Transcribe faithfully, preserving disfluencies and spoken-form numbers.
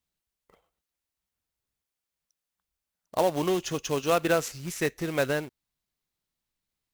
Ama bunu ço- çocuğa biraz hissettirmeden